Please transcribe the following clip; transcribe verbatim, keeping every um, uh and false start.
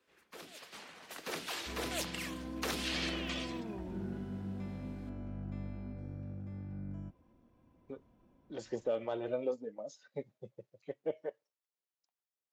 Los que estaban mal eran los demás.